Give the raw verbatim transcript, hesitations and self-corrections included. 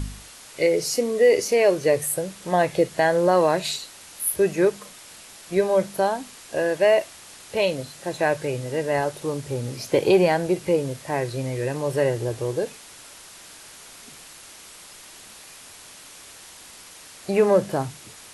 Ee, şimdi şey alacaksın marketten: lavaş, sucuk, yumurta e, ve peynir. Kaşar peyniri veya tulum peyniri. İşte eriyen bir peynir, tercihine göre mozzarella da olur. Yumurta.